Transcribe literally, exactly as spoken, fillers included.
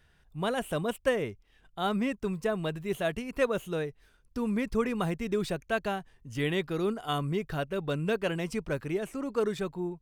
मला समजतंय. आम्ही तुमच्या मदतीसाठी इथे बसलोय. तुम्ही थोडी माहिती देऊ शकता का जेणेकरून आम्ही खातं बंद करण्याची प्रक्रिया सुरू करू शकू?